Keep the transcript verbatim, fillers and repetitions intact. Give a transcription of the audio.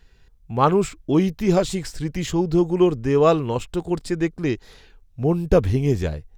মানুষ ঐতিহাসিক স্মৃতিসৌধগুলোর দেওয়াল নষ্ট করছে দেখলে মনটা ভেঙে যায়।